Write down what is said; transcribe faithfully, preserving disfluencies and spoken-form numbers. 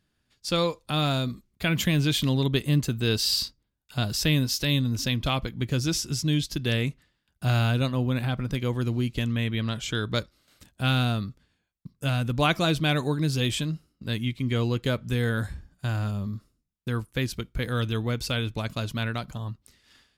So, um, kind of transition a little bit into this, uh, saying it's staying in the same topic, because this is news today. Uh, I don't know when it happened. I think over the weekend, maybe, I'm not sure, but, um, uh, the Black Lives Matter organization that you can go look up their, um, their Facebook page, or their website is black lives matter dot com.